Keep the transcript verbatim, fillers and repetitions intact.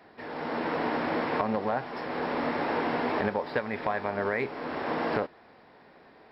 on the left and about seventy-five on the right. So